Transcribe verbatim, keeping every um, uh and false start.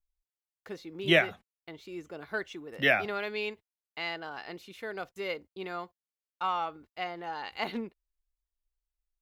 because she means yeah. it, and she's gonna hurt you with it. Yeah. You know what I mean? And uh, and she sure enough did. You know, um, and uh, and